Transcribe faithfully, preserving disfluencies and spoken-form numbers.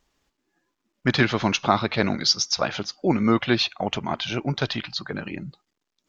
Mit Hilfe von Spracherkennung ist es zweifelsohne möglich, automatische Untertitel zu generieren.